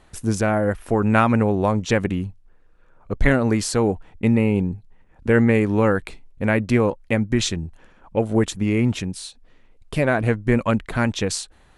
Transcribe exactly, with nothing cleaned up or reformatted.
desire for nominal longevity, apparently so inane, there may lurk an ideal ambition of which the ancients cannot have been unconscious